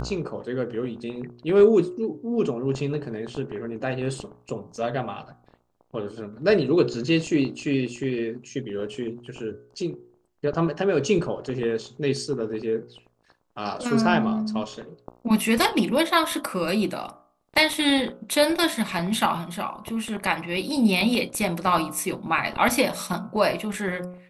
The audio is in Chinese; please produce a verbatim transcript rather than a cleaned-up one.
进口这个，比如已经因为物物物种入侵，那可能是比如说你带一些种种子啊干嘛的，或者是什么。那你如果直接去去去去，比如说去就是进，就他们他们有进口这些类似的这些啊蔬菜嘛，超嗯，市里。我觉得理论上是可以的，但是真的是很少很少，就是感觉一年也见不到一次有卖的，而且很贵，就是